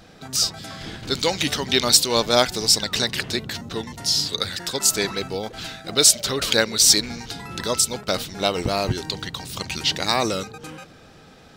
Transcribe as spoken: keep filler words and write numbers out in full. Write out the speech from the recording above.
Den Donkey Kong den hast du erwerkt, das ist ein kleiner Kritikpunkt. Trotzdem, aber ein bisschen todfrei muss Sinn. Den ganzen Abbau vom Level war wie Donkey Kong freundlich gehalten.